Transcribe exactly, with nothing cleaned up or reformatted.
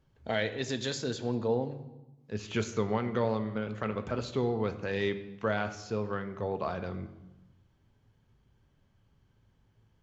All right. Is it just this one golem? It's just the one golem in front of a pedestal with a brass, silver, and gold item.